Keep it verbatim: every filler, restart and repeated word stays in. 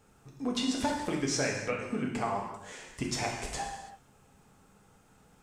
which is effectively the same, but Hulu can't detect